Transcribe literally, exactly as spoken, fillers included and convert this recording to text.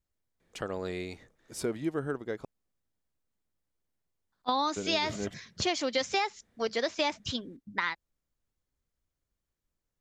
internally. So have you ever heard of a guy called? 哦 ，C S 确实，我觉得 C S， 我觉得 C S 挺难。